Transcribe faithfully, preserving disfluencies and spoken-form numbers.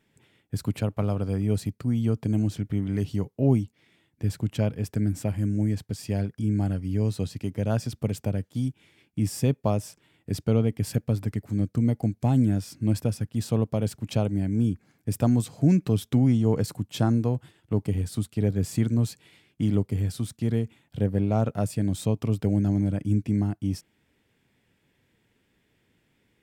escuchar palabra de Dios. Y tú y yo tenemos el privilegio hoy de escuchar este mensaje muy especial y maravilloso. Así que gracias por estar aquí y sepas, espero de que sepas de que cuando tú me acompañas, no estás aquí solo para escucharme a mí. Estamos juntos, tú y yo, escuchando lo que Jesús quiere decirnos y lo que Jesús quiere revelar hacia nosotros de una manera íntima y